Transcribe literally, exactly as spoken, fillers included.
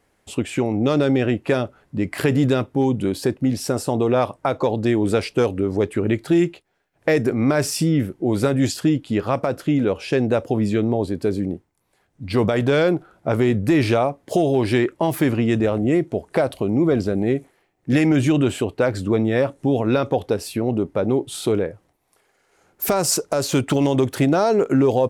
construction non américain des crédits d'impôt de sept mille cinq cents dollars accordés aux acheteurs de voitures électriques, aide massive aux industries qui rapatrient leur chaîne d'approvisionnement aux États-Unis. Joe Biden avait déjà prorogé en février dernier, pour quatre nouvelles années, les mesures de surtaxe douanière pour l'importation de panneaux solaires. Face à ce tournant doctrinal, l'Europe